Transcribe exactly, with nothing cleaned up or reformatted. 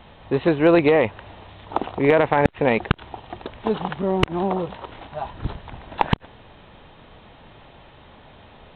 This is really gay. We gotta find a snake. This is growing all of